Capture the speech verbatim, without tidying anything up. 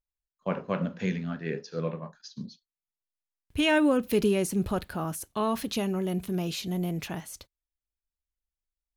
quite, quite an appealing idea to a lot of our customers. P I World videos and podcasts are for general information and interest.